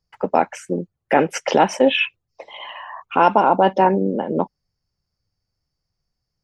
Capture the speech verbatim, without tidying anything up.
gewachsen, ganz klassisch, habe aber dann noch